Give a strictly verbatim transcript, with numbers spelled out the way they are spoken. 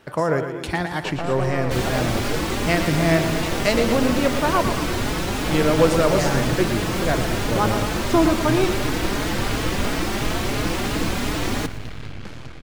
Carter can actually throw hands with animals, hand to hand, and it wouldn't be a problem. You know, what's that? What's yeah. his name? Biggie. Got it. So the funny.